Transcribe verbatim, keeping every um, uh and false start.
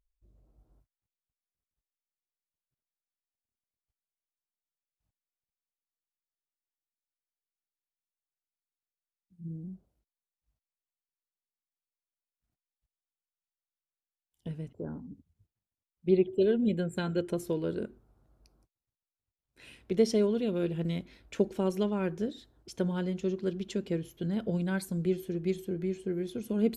Hı. Evet ya. Biriktirir miydin sen de tasoları? Bir de şey olur ya böyle hani çok fazla vardır. İşte mahallenin çocukları bir çöker üstüne. Oynarsın bir sürü bir sürü bir sürü bir sürü. Sonra hepsi